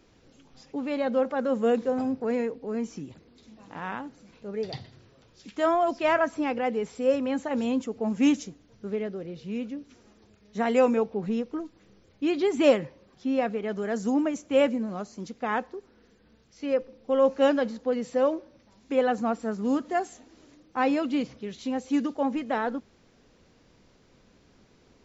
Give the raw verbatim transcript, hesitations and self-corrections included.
o vereador Padovan, que eu não conhecia. Tá? Muito obrigada. Então, eu quero, assim, agradecer imensamente o convite do vereador Egídio, já leu o meu currículo, e dizer que a vereadora Zuma esteve no nosso sindicato, se colocando à disposição pelas nossas lutas. Aí eu disse que eu tinha sido convidado